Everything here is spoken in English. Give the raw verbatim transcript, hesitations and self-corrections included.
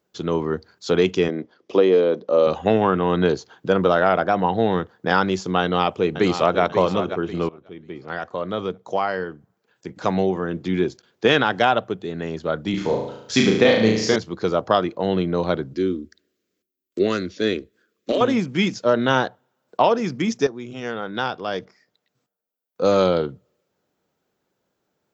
over so they can play a, a horn on this. Then I'll be like, all right, I got my horn. Now I need somebody to know how to play bass. So I got to call another person over to play bass. I got to call another choir to come over and do this. Then I got to put their names by default. See, but that makes sense because I probably only know how to do one thing. All these beats are not, all these beats that we hearing are not like, uh,